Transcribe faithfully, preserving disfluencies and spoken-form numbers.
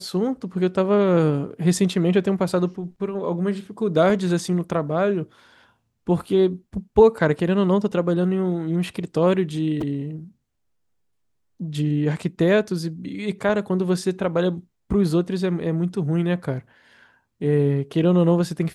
assunto, porque eu tava recentemente eu tenho passado por, por algumas dificuldades assim no trabalho, porque, pô, cara, querendo ou não, tô trabalhando em um, em um escritório de, de arquitetos e, e, cara, quando você trabalha pros outros é, é muito ruim, né, cara? É, querendo ou não, você tem que